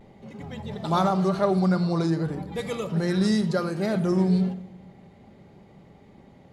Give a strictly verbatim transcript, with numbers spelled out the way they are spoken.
maanaam du xew mu ne moo la yëkkati mais lii Jamaïcain da